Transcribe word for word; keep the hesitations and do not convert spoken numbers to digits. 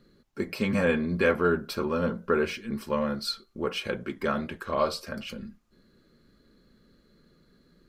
The king had endeavored to limit British influence, which had begun to cause tension.